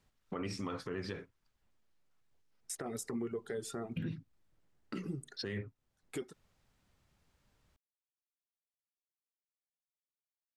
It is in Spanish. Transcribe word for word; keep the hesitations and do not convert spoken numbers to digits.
Buenísima experiencia. Está, está muy loca esa. Sí. ¿Qué otra